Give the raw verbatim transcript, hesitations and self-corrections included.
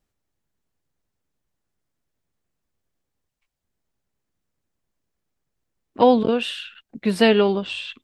Olur, güzel olur.